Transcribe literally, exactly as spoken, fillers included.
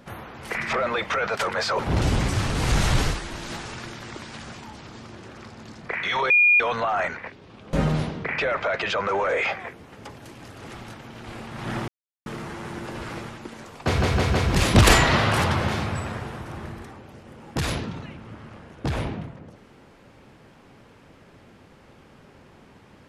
Friendly Predator missile. U A V online. Care package on the way.